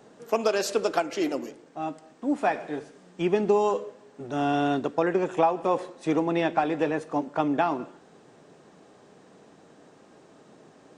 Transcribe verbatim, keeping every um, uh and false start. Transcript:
from the rest of the country in a way. Uh, two factors. Even though the, the political clout of Shiromani Akali Dal has come, come down,